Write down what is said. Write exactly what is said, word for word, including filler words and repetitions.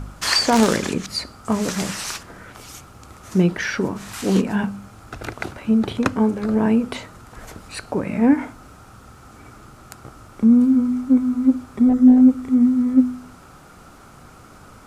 separates our, make sure we are painting on the right square. Mm-hmm, mm-hmm.